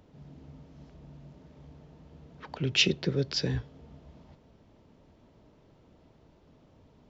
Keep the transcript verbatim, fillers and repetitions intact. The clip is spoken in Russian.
включи твц